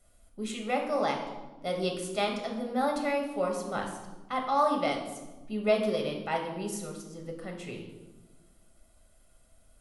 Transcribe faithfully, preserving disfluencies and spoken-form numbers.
We should recollect that the extent of the military force must, at all events, be regulated by the resources of the country.